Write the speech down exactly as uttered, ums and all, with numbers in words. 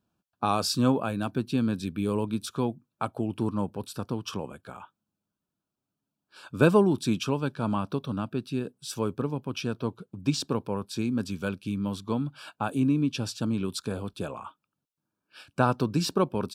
a s ňou aj napätie medzi biologickou a kultúrnou podstatou človeka. V evolúcii človeka má toto napätie svoj prvopočiatok v disproporcii medzi veľkým mozgom a inými časťami ľudského tela. Táto disproporcia